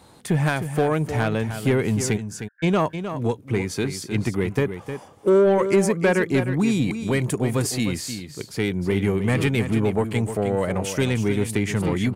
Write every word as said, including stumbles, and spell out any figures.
to have foreign talent here in Singapore in our workplaces integrated? Or is it better if we went to overseas, like say in radio? Imagine if we were working for an Australian radio station or U